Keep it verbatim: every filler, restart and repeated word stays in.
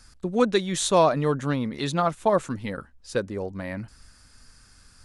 "The wood that you saw in your dream is not far from here," said the old man.